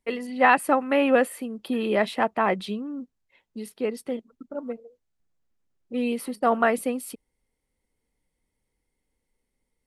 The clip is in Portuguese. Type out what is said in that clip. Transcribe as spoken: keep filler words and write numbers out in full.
Eles já são meio assim que achatadinho. Diz que eles têm muito problema. E isso estão mais sensíveis.